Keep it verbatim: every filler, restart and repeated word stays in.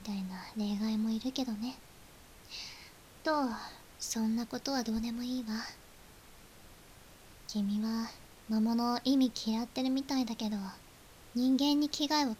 たいな例外もいるけどね。とそんなことはどうでもいいわ。君は魔物を意味嫌ってるみたいだけど、人間に危害を